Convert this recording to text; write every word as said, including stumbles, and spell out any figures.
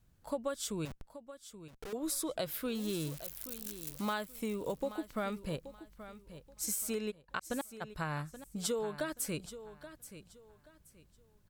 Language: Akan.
Kobochwe, Kobochwe, Owusu Afriye, Matthew Opoku Prampe, Cecilia Apenapa, Joe Gatti,